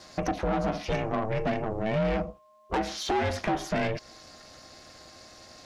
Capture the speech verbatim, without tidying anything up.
Muita filosofia envolvida aí no meio, mas só isso que eu sei.